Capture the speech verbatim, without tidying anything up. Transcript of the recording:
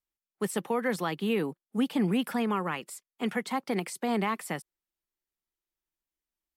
With supporters like you, we can reclaim our rights and protect and expand access